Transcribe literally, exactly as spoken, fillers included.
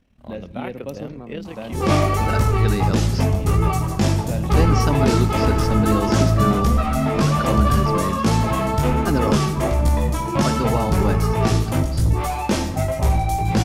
On the back of them is a cube. That really helps. Then somebody looks at somebody else's girl, a comment is made, and they're all like the Wild West.